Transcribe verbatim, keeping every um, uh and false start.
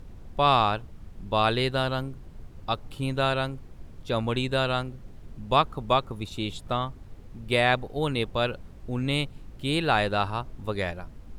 भार, बालें दा रंग, अक्खीं दा रंग, चमड़ी दा रंग, बक्ख-बक्ख विशेशतां, गैब होने पर उ'न्नै केह् लाए दा हा, बगैरा।